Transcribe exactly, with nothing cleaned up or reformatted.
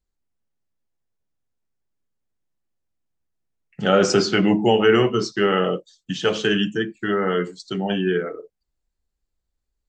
Ouais, ça se fait beaucoup en vélo parce que euh, ils cherchent à éviter que euh, justement il y ait